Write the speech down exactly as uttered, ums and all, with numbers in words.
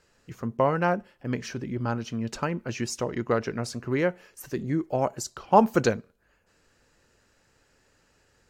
from burnout, and make sure that you're managing your time as you start your graduate nursing career so that you are as confident